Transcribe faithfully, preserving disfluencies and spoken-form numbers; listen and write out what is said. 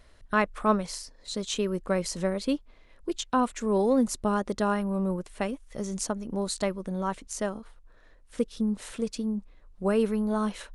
"I promise," said she with grave severity, which, after all, inspired the dying woman with faith, as in something more stable than life itself. Flicking, flitting, wavering life.